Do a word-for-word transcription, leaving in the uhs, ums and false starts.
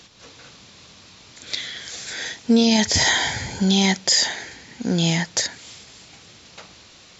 нет нет нет